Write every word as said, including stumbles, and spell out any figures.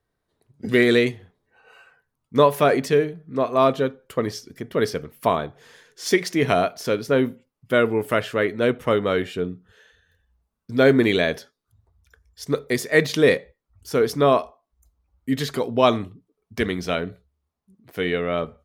Really? Not thirty-two? Not larger? twenty, twenty-seven, fine. sixty hertz, so there's no variable refresh rate, no ProMotion, no mini L E D. It's not, it's edge lit, so it's not, you just got one dimming zone for your uh,